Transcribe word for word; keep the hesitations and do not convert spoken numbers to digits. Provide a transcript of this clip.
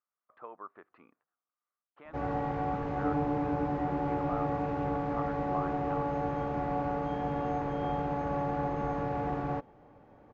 October fifteenth. Kansas